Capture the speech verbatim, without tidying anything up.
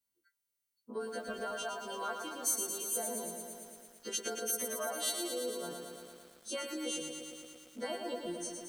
Будто продолжал внимательно следить за ним. Ты что-то скрываешь, Лила? Я вижу. Дай мне пить.